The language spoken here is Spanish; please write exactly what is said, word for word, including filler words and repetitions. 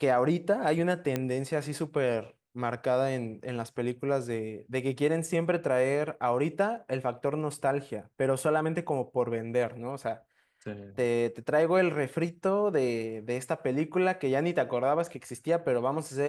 que ahorita hay una tendencia así súper marcada en, en las películas de, de que quieren siempre traer ahorita el factor nostalgia, pero solamente como por vender, ¿no? O sea, Sí. te, te traigo el refrito de, de esta película que ya ni te acordabas que existía, pero vamos a hacer